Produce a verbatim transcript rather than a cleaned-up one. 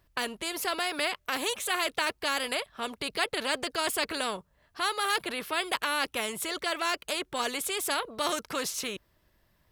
अन्तिम समयमे अहींक सहायताक कारणेँ हम टिकट रद्द कऽ सकलहुँ। हम अहाँक रिफन्ड आ कैन्सिल करबाक एहि पॉलिसीसँ बहुत खुस छी।